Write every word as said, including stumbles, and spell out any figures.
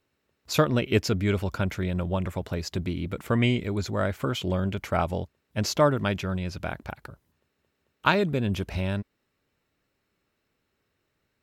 Certainly, it's a beautiful country and a wonderful place to be, but for me, it was where I first learned to travel and started my journey as a backpacker. I had been in Japan